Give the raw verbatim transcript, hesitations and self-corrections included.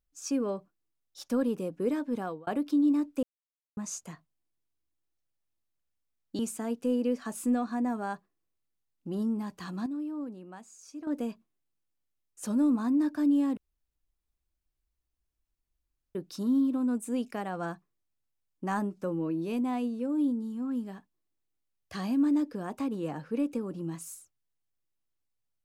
死を一人でぶらぶら終わる気になっていました。い咲いているハスの花はみんな玉のように真っ白で、その真ん中にある金色の髄からは何とも言えない良い匂いが絶え間なくあたりへあふれております。